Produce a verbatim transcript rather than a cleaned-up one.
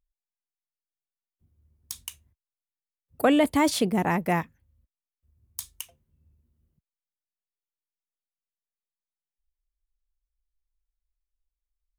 Ƙwallo ta shiga raga.